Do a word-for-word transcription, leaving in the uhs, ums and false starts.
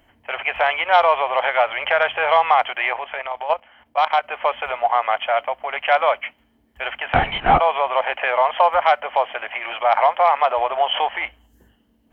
ترافیک سنگین از آزادراه قزوین کرج تهران محدوده حسین آباد و حد فاصله محمدشهر تا پل کلاک. ترافیک سنگین از آزادراه تهران صاحب حد فاصله فیروز بهرام تا احمدآباد مصطفی.